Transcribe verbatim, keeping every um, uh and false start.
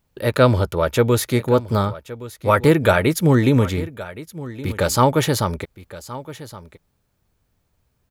एका म्हत्वाच्या बसकेक वतना वाटेर गाडीच मोडली म्हजी. पिकासांव कशें सामकें.